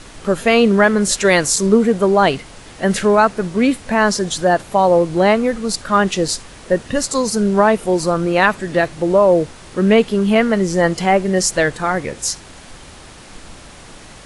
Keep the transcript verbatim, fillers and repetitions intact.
Profane remonstrance saluted the light, and throughout the brief passage that followed, Lanyard was conscious that pistols and rifles on the afterdeck below were making him and his antagonist their targets.